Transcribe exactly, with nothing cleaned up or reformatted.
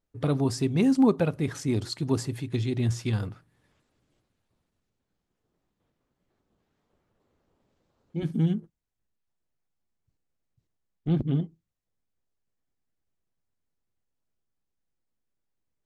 para você mesmo ou para terceiros que você fica gerenciando? Uhum, uhum,